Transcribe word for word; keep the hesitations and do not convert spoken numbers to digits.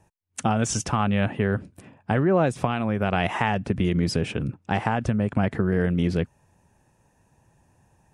Uh, this is Tanya here. I realized finally that I had to be a musician. I had to make my career in music.